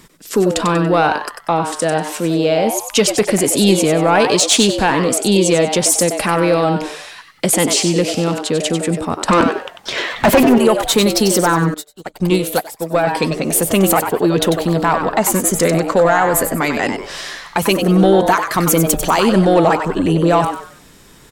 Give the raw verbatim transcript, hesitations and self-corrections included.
full-time work after three years, just because it's easier, right? It's cheaper and it's easier just to carry on essentially looking after your children part-time. I think the opportunities around like new flexible working things, so things like what we were talking about, what Essence are doing with core hours at the moment, I think the more that comes into play, the more likely we are